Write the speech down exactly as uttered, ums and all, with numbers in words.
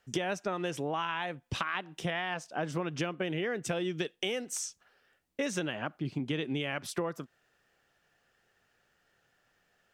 guest on this live podcast. I just want to jump in here and tell you that Ints is an app. You can get it in the App Store. It's a